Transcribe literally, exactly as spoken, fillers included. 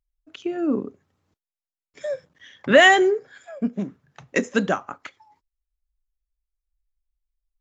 Cute. Then it's the doc.